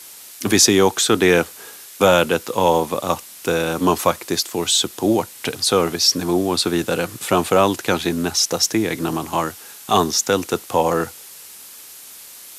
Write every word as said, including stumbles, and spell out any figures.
Vi ser också det värdet av att eh, man faktiskt får support, servicenivå och så vidare. Framförallt kanske i nästa steg när man har anställt ett par